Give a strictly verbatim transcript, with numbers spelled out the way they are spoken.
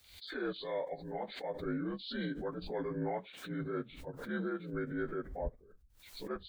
case uh, of notch pathway, you will see what is called a notch cleavage or cleavage mediated pathway. So let's